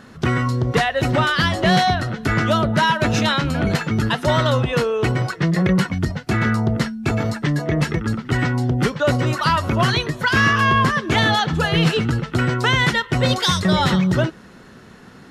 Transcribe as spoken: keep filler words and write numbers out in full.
That is why I know your direction. I follow you. Look, those leaves are falling from yellow tree. Where the peacock are.